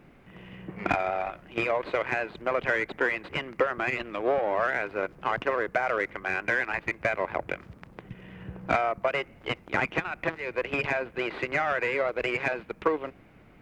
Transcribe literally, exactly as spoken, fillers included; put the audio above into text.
Uh, he also has military experience in Burma in the war as an artillery battery commander, and I think that'll help him. Uh, but it, it, I cannot tell you that he has the seniority or that he has the proven